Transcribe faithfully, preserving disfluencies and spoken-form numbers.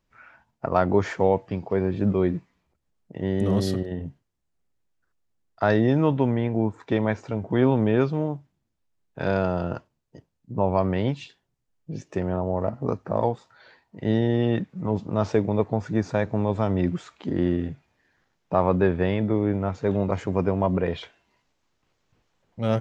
Lagoa Shopping, coisa de doido. Nossa. E aí no domingo fiquei mais tranquilo mesmo, novamente. Visitei minha namorada e tal. E no- na segunda consegui sair com meus amigos, que tava devendo, e na segunda a chuva deu uma brecha. Ah,